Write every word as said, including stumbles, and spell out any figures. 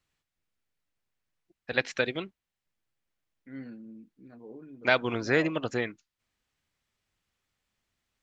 ثلاثة تقريبا. امم انا بقول لا، بونوزية دي أربعة. مرتين.